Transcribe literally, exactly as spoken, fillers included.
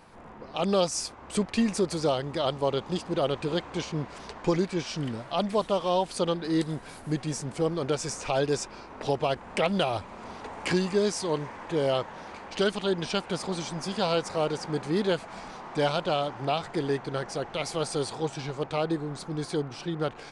anders subtil sozusagen geantwortet, nicht mit einer direkten politischen Antwort darauf, sondern eben mit diesen Firmen. Und das ist Teil des Propagandakrieges. Und der stellvertretende Chef des russischen Sicherheitsrates Medvedev, der hat da nachgelegt und hat gesagt, das, was das russische Verteidigungsministerium geschrieben hat,